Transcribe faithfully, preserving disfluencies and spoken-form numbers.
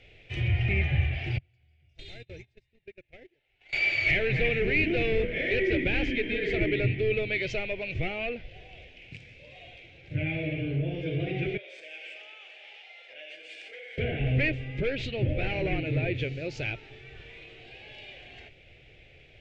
Arizona Rito gets a basket dito sa kabilang dulo. May kasama pang foul. Fifth personal foul on Elijah Millsap.